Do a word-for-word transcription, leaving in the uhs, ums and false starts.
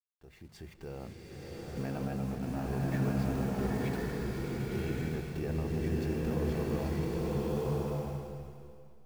Der Schiedsrichter meiner Meinung nach logischerweise nicht der noch nicht aus, aber